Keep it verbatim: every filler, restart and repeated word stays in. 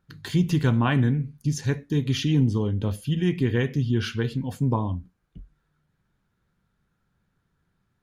Kritiker meinen, dies hätte geschehen sollen, da viele Geräte hier Schwächen offenbaren.